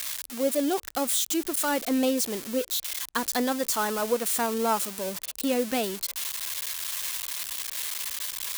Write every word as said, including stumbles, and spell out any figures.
With a look of stupefied amazement, which at another time I would have found laughable, he obeyed.